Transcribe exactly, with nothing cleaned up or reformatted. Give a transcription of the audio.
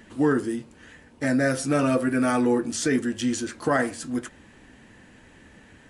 worthy, and that's none other than our Lord and Savior Jesus Christ, which